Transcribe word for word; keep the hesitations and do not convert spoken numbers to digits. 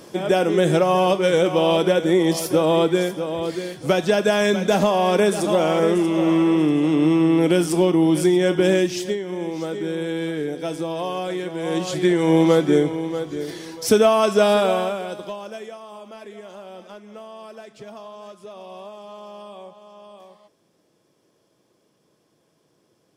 در محراب عبادت ایستاده وجد عندها رزقا، رزق و روزی بهشتی اومده، غذای بهشتی اومده. صدا زد قال یا مریم انا لک هذا،